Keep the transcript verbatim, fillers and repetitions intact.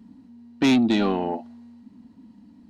Being the